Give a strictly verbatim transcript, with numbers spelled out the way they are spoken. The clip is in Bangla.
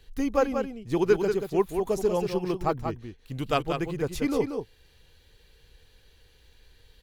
ভাবতেই পারিনি যে ওদের কাছে ফোর্ড ফোকাসের অংশগুলো থাকবে, কিন্তু তারপর দেখি তা ছিল।